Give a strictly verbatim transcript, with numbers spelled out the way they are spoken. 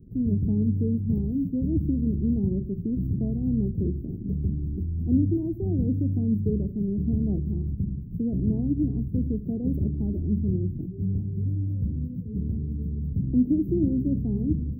your phone three times, you'll receive an email with the thief's photo and location. And you can also erase your phone's data from your Panda account so that no one can access your photos or private information. In case you lose your phone,